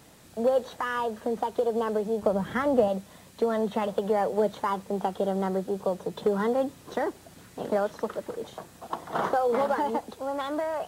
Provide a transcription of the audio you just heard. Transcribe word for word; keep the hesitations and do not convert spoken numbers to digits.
which five consecutive numbers equal to one hundred. Do you want to try to figure out which five consecutive numbers equal to two hundred? Sure. Here, let's flip the page. So, hold on. Remember,